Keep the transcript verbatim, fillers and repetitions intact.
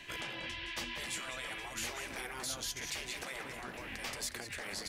It's really emotionally but also strategically important that this country is